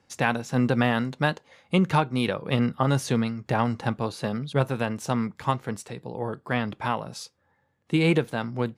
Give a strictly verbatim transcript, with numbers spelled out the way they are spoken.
Status and demand met incognito in unassuming down-tempo sims rather than some conference table or grand palace. The eight of them would